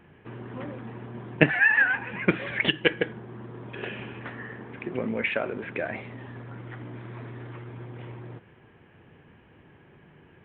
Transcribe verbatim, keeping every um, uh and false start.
Scared. Let's get one more shot of this guy.